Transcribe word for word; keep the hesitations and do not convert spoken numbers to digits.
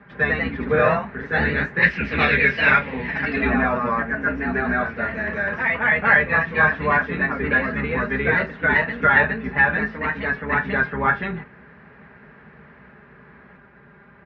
Thank you to Will for sending us this and some other good stuff. We'll do the mail blog and some mail stuff then, guys. Alright, alright, alright, guys, you guys for watching. Next week's video. Videos. Subscribe, subscribe if you haven't. Thank you guys for watching.